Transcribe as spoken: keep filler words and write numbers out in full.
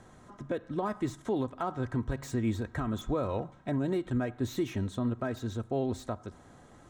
But life is full of other complexities that come as well, and we need to make decisions on the basis of all the stuff that